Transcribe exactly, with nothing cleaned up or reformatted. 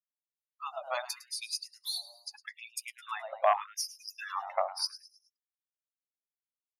Other voting systems typically utilize ballots as the outcast.